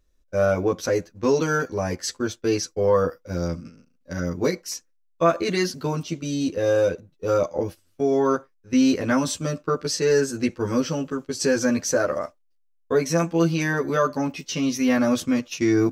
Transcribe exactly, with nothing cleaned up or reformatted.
uh, website builder like Squarespace or um, uh, Wix, but it is going to be uh, uh, for the announcement purposes, the promotional purposes, and et cetera. For example, here we are going to change the announcement to